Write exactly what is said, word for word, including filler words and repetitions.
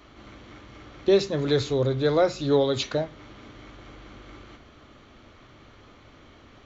Песня «В лесу родилась елочка».